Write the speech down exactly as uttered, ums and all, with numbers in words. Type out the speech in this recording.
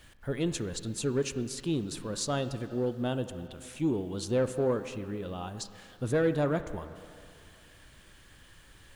Her interest in Sir Richmond's schemes for a scientific world management of fuel was therefore, she realized, a very direct one.